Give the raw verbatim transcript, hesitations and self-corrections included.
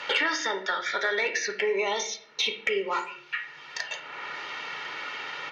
Drill Center for the Lake Superior's Chippewa.